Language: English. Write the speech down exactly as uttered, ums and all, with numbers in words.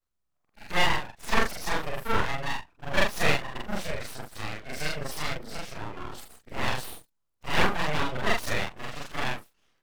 Now, thirty something fine, that, but let's say that the grocery store is in the same position almost, because everybody on the website, they just have